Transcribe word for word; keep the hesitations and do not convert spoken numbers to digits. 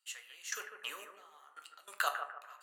शयेषु न्यूनान् अङ्कान्